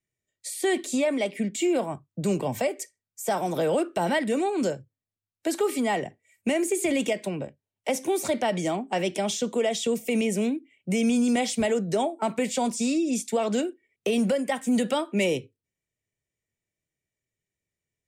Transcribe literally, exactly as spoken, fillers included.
Ceux qui aiment la culture, donc en fait, ça rendrait heureux pas mal de monde. Parce qu'au final, même si c'est l'hécatombe, est-ce qu'on serait pas bien avec un chocolat chaud fait maison, des mini marshmallows dedans, un peu de chantilly, histoire de, et une bonne tartine de pain, mais